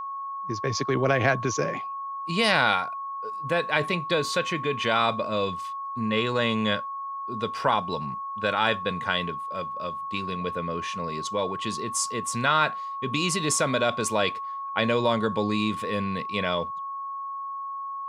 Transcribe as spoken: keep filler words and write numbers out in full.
is basically what I had to say. Yeah, that I think does such a good job of nailing the problem that I've been kind of, of of dealing with emotionally as well, which is it's it's not, it'd be easy to sum it up as like, I no longer believe in, you know,